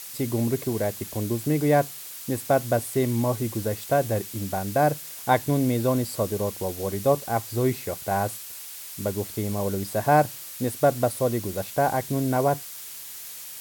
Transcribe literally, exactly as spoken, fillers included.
چی گمرک او را تکندوز میگوید نسبت به سه ماه گذشته در این بندر اکنون میزان صادرات و واردات افزایش یافته است. به گفته مولوی سحر نسبت به سال گذشته اکنون نود